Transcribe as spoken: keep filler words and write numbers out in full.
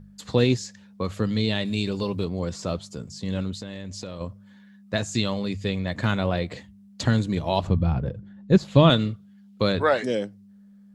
place, but for me, I need a little bit more substance. You know what I'm saying? So that's the only thing that kind of like turns me off about it. It's fun, but right. Yeah.